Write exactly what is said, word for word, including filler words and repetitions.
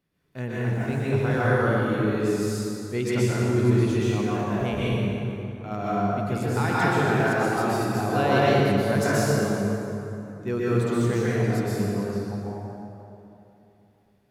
And I think the hierarchy is based on who is vision of that pain. Uh, because I took it as obviously ballet and wrestling, those two training